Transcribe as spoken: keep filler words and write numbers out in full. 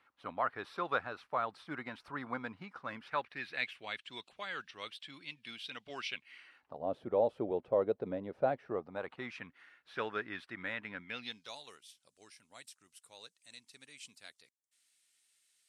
So Marques Silva has filed suit against three women he claims helped his ex-wife to acquire drugs to induce an abortion. The lawsuit also will target the manufacturer of the medication. Silva is demanding a million dollars. Abortion rights groups call it an intimidation tactic.